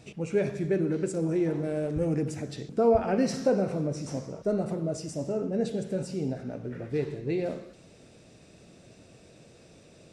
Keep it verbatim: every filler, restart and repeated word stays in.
مش واحد في باله لابسها وهي ما, ما لابس حتى شيء. توا علاش اخترنا الفارماسي سنترال؟ اخترنا الفارماسي سنترال ماناش مستانسين احنا بالبافات هذيا